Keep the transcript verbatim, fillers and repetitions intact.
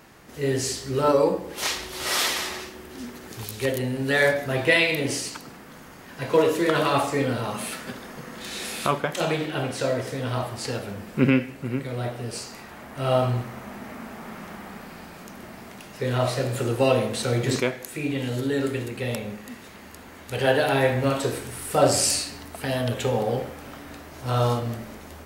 is low. Getting in there. My gain is, I call it three and a half, three and a half. Okay. I mean, I mean, sorry, three and a half and seven. Mm-hmm, mm-hmm. Go like this. Um, three and a half, seven for the volume. So you just okay. feed in a little bit of the gain. But I, I'm not a fuzz fan at all. Um,